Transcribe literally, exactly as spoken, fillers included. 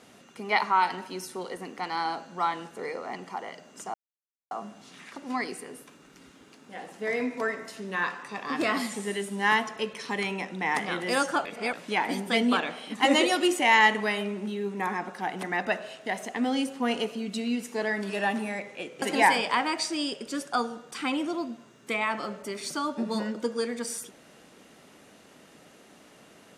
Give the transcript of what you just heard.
can get hot and the fuse tool isn't gonna run through and cut it. So, so a couple more uses. Yeah, it's very important to not cut on yes. because it is not a cutting mat. No, it is, it'll cut. Yeah, and, it's then like butter. You, and then you'll be sad when you now have a cut in your mat. But yes, to Emily's point, if you do use glitter and you get on here, it, I was gonna yeah. say I've actually just a tiny little dab of dish soap. Mm-hmm. Well, the glitter just